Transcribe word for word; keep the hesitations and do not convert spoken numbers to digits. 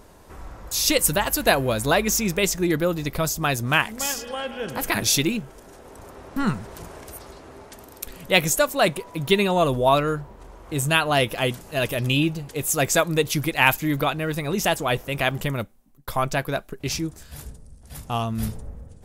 Shit, so that's what that was. Legacy is basically your ability to customize Max. That's kind of shitty. Hmm. Yeah, because stuff like getting a lot of water is not like I like a need. It's like something that you get after you've gotten everything. At least that's what I think. I haven't came into contact with that issue. Um,